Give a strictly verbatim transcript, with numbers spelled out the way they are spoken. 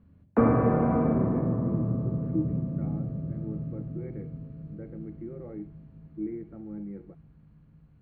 shooting stars and was persuaded that a meteoroid lay somewhere nearby.